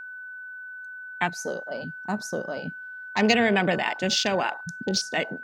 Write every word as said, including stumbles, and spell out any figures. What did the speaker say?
Absolutely. Absolutely. I'm going to remember that. Just show up. Just I,